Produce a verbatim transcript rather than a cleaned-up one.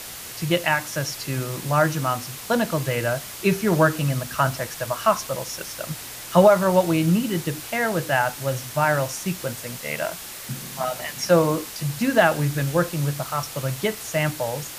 to get access to large amounts of clinical data if you're working in the context of a hospital system. However, what we needed to pair with that was viral sequencing data. Um, and so to do that, we've been working with the hospital to get samples